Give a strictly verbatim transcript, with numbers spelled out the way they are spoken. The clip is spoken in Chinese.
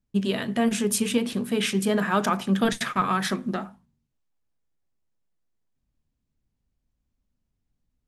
一点，但是其实也挺费时间的，还要找停车场啊什么的。